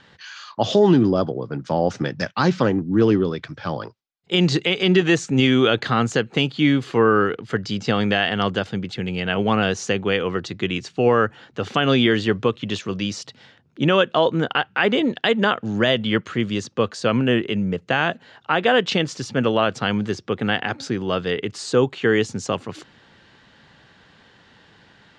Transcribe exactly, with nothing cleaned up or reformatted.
a whole new level of involvement that I find really, really compelling. Into, into this new uh, concept. Thank you for for detailing that, and I'll definitely be tuning in. I want to segue over to Good Eats for the final years, your book you just released. You know what, Alton? I, I didn't. I'd not read your previous book, so I'm going to admit that. I got a chance to spend a lot of time with this book, and I absolutely love it. It's so curious and self-reflective.